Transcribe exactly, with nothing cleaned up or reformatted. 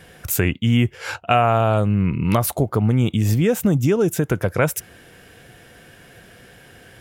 И, а, насколько мне известно, делается это как раз